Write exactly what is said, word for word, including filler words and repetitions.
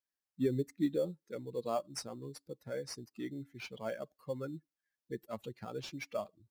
Wir Mitglieder der Moderaten Sammlungspartei sind gegen Fischereiabkommen mit afrikanischen Staaten.